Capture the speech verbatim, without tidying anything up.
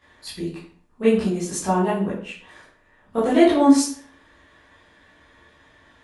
speak. Winking is the star language. Well, the little ones